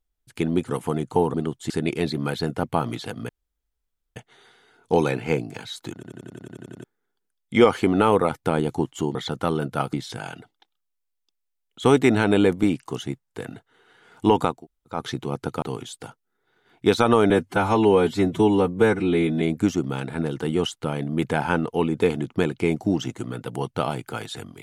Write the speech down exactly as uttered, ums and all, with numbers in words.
Mikrofoni kourminut siseni ensimmäisen tapaamisemme. Olen hengästynyt. Joachim naurahtaa ja kutsuumassa tallentaa sisään. Soitin hänelle viikko sitten, lokakuu kaksituhattakaksitoista, ja sanoin, että haluaisin tulla Berliiniin kysymään häneltä jostain, mitä hän oli tehnyt melkein kuusikymmentä vuotta aikaisemmin.